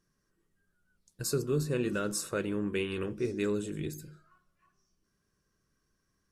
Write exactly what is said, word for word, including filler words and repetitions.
Essas duas realidades fariam bem em não perdê-las de vista.